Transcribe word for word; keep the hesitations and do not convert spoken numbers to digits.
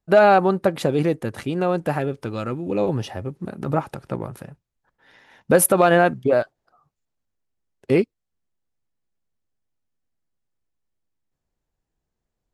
ده منتج شبيه للتدخين لو انت حابب تجربه، ولو مش حابب ما- ده براحتك طبعا، فاهم. بس طبعا هنا بي... ايه.